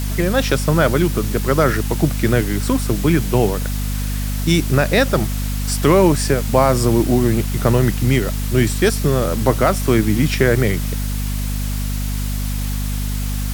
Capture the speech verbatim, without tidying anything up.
Так или иначе, основная валюта для продажи и покупки энергоресурсов были доллары. И на этом строился базовый уровень экономики мира. Ну, естественно, богатство и величие Америки.